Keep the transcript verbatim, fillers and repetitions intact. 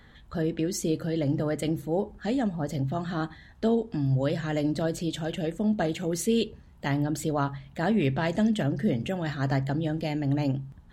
佢表示佢領導嘅政府喺任何情況下都唔會下令再次採取封閉措施，但暗示話假如拜登掌權將會下達咁樣嘅命令。